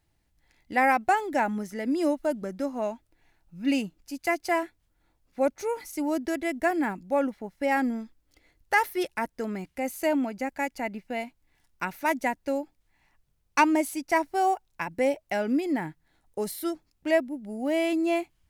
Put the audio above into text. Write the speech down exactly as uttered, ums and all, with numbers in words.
Larabanga Moslemиwo ƒe gbedoxɔ, ʋli tsitsatsa, ʋɔtru si wodo ɖe Ghana bɔluƒoƒea nu, Tafi Atome Kese modzakatsaɖiƒe, Afadzato, amesitsaƒewo abe Elmina, Osu kple bubuwoe nye